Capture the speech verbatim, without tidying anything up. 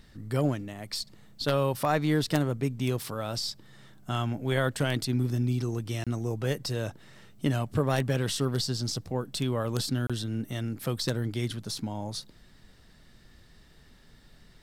going next. So five years, kind of a big deal for us. Um, we are trying to move the needle again a little bit to, you know, provide better services and support to our listeners and, and folks that are engaged with the smalls.